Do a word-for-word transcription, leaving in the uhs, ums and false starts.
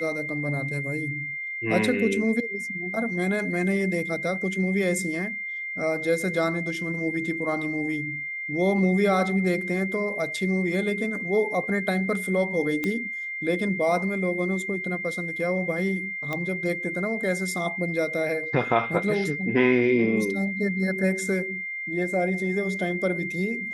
ज्यादा कम बनाते हैं भाई। अच्छा कुछ हम्म। मूवी ऐसी हैं यार, मैंने मैंने ये देखा था, कुछ मूवी ऐसी हैं अ, जैसे जाने दुश्मन मूवी थी, पुरानी मूवी। वो मूवी आज भी देखते हैं तो अच्छी मूवी है, लेकिन वो अपने टाइम पर फ्लॉप हो गई थी। लेकिन बाद में लोगों ने उसको इतना पसंद किया, वो भाई हम जब देखते थे ना वो कैसे सांप बन जाता है, मतलब उस टाइम, उस हम्म। टाइम के वी एफ एक्स, ये सारी चीजें उस टाइम पर भी थी।